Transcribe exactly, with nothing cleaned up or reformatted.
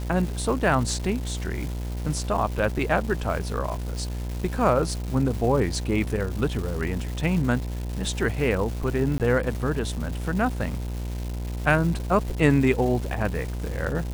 and so down State Street and stopped at the Advertiser office, because when the boys gave their literary entertainment, Mister Hale put in their advertisement for nothing. And up in the old attic there,